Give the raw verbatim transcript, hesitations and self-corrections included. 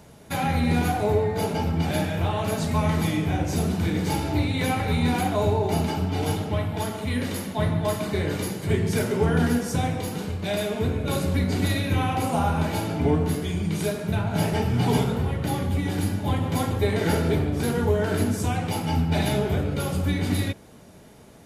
And on his farm he had some pigs. E I E I O. Oink, oink here, oink, oink there. Pigs everywhere in sight. And when those pigs get out alive, pork beans at night. Oink, oink here, oink, oink there. Pigs everywhere in sight. And when those pigs get